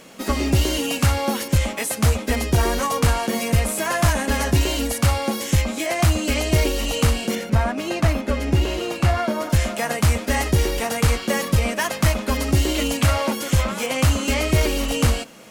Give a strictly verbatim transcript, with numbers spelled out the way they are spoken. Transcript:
Conmigo es muy temprano, va a regresar a la disco. Yeah, yeah, yeah. Mami, ven conmigo. Gotta get that, gotta get that, quédate conmigo. Yeah, yeah, yeah.